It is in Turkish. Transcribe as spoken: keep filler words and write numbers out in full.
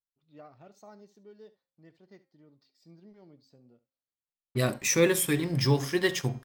Ya her sahnesi böyle nefret ettiriyordu. Tiksindirmiyor muydu seni de? Ya şöyle söyleyeyim, Joffrey de çok